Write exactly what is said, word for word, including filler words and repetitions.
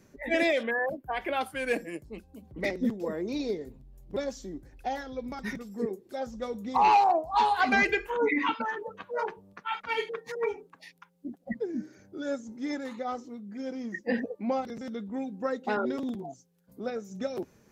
Fit in, man. How can I fit in? Man, you were in. Bless you. Add Lamont to the group. Let's go get it. Oh, oh, I made the group. I made the group. I made the group. Let's get it. Got some goodies. Mark is in the group breaking news. Let's go.